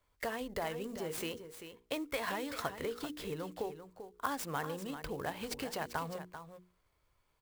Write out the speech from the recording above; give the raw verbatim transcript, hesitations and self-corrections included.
sky diving جیسے انتہائی خطرے کے کھیلوں کو آزمانے میں تھوڑا ہچکچاتا ہوں،